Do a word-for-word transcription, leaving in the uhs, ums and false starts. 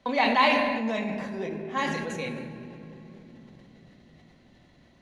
ผมอยากได้เงินคืน ห้าสิบเปอร์เซ็นต์